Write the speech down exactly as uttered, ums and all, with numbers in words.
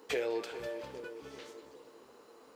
killed.